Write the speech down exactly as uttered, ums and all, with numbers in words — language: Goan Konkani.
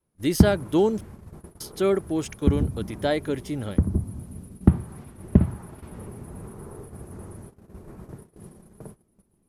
दिसाक दोन फोटोस चड पोस्ट करून अतिताय करची न्हय.